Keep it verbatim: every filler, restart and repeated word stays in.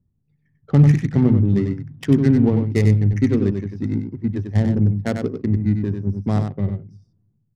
Countries commonly, children won't gain computer literacy if you just hand them tablet computers and smartphones.